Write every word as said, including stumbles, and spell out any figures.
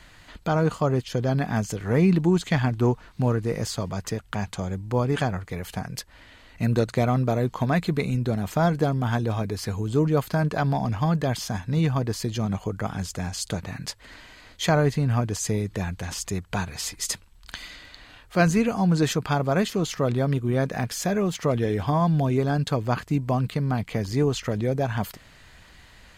برای خارج شدن از ریل بود که هر دو مورد اصابت قطار باری قرار گرفتند. امدادگران برای کمک به این دو نفر در محل حادثه حضور یافتند، اما آنها در صحنه حادثه جان خود را از دست دادند. شرایط این حادثه در دست بررسی است. وزیر آموزش و پرورش استرالیا میگوید اکثر استرالیایی‌ها مایلند تا وقتی بانک مرکزی استرالیا در هفته